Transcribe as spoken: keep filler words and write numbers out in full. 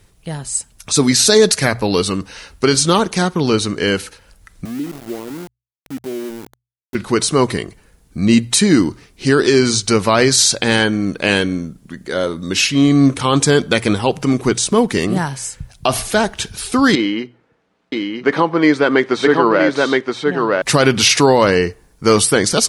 Yes. So we say it's capitalism, but it's not capitalism if need one, people should quit smoking. Need two, here is device and and uh, machine content that can help them quit smoking. Yes. Effect three, the companies that make the, the cigarettes that make the cigarette yeah. try to destroy those things. That's